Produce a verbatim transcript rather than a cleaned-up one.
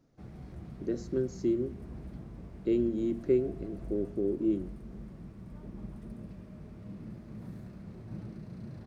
Desmond Sim, Eng Yee Peng and Ho Ho Ying